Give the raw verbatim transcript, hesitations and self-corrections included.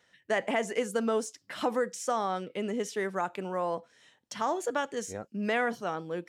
that has is the most covered song in the history of rock and roll. Tell us about this yeah. marathon, Luke.